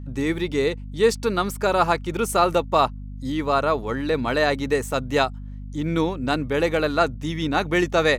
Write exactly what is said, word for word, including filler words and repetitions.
ದೇವ್ರಿಗೆ ಎಷ್ಟ್ ನಮ್ಸ್ಕಾರ ಹಾಕಿದ್ರೂ ಸಾಲ್ದಪ್ಪ, ಈ ವಾರ ಒಳ್ಳೆ ಮಳೆ ಆಗಿದೆ ಸದ್ಯ. ಇನ್ನು ನನ್ ಬೆಳೆಗಳೆಲ್ಲ ದಿವಿನಾಗ್ ಬೆಳೀತವೆ.